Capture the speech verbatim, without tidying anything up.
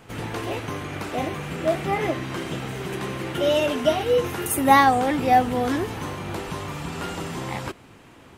Here guys, it's the old jabon.